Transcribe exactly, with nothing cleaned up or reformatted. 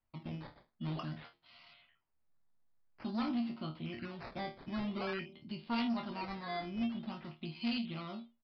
and movement. So one difficulty is that when they define what a learner means in terms of behavior,